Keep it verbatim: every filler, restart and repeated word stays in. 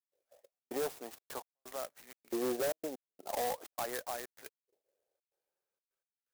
biliyorsun çok fazla fizik yüzden o ayrı ayrı